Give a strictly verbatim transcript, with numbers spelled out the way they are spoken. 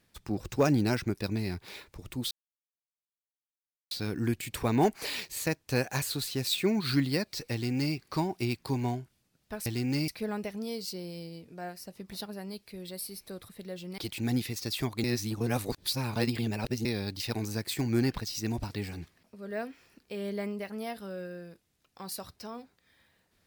Pour toi, Nina, je me permets pour tous le tutoiement. Cette association, Juliette, elle est née quand et comment ? Parce elle est née... que l'an dernier, j'ai... Bah, ça fait plusieurs années que j'assiste au Trophée de la Jeunesse. Qui est une manifestation organisée à différentes actions menées précisément par des jeunes. Voilà. Et l'année dernière, euh, en sortant,